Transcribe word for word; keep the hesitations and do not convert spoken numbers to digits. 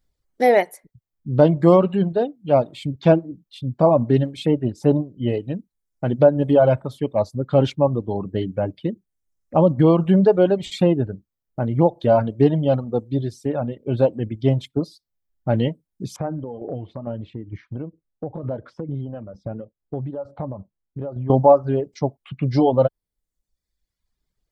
Evet. Ben gördüğümde ya şimdi kendi şimdi tamam benim şey değil senin yeğenin. Hani benimle bir alakası yok aslında. Karışmam da doğru değil belki. Ama gördüğümde böyle bir şey dedim. Hani yok ya hani benim yanımda birisi hani özellikle bir genç kız hani sen de ol- olsan aynı şeyi düşünürüm. O kadar kısa giyinemez. Yani o biraz tamam. Biraz yobaz ve çok tutucu olarak